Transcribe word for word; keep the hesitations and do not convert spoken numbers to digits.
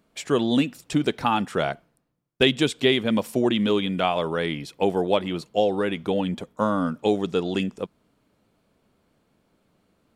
extra length to the contract. They just gave him a forty million dollars raise over what he was already going to earn over the length of